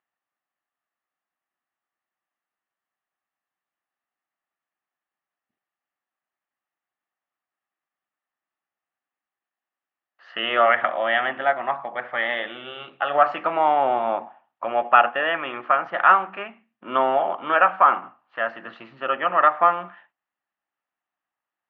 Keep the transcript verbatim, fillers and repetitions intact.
Sí, obvia- obviamente la conozco, pues fue el- algo así como, como parte de mi infancia, aunque no, no era fan. O sea, si te soy sincero, yo no era fan.